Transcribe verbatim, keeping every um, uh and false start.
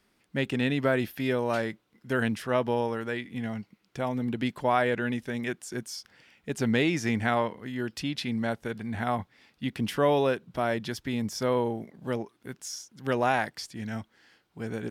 making anybody feel like they're in trouble or they, you know, telling them to be quiet or anything. It's, it's, it's amazing how your teaching method and how you control it by just being so, re- it's relaxed, you know, with it.